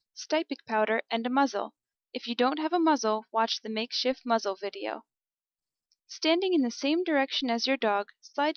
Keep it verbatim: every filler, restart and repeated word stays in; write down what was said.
Stypic powder, and a muzzle. If you don't have a muzzle, watch the makeshift muzzle video. Standing in the same direction as your dog, slide